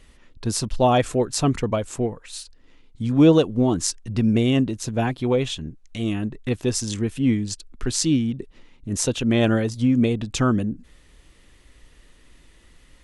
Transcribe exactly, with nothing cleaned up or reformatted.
to supply Fort Sumter by force, you will at once demand its evacuation, and, if this is refused, proceed in such a manner as you may determine.